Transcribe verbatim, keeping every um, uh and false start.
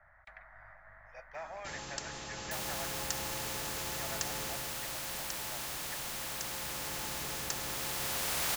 La parole est à Monsieur Bernard Arnault, sur l'amendement numéro cent soixante-quinze.